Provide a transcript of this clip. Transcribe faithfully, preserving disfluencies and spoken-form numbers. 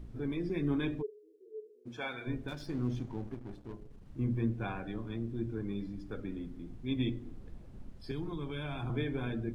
tre mesi e non è possibile rinunciare alle tasse se non si compie questo inventario entro i tre mesi stabiliti. Quindi se uno doveva, aveva il